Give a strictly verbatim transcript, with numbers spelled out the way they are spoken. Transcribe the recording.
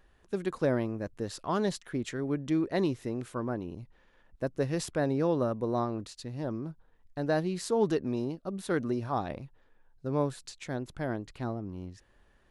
of declaring that this honest creature would do anything for money, that the Hispaniola belonged to him, and that he sold it me absurdly high, the most transparent calumnies.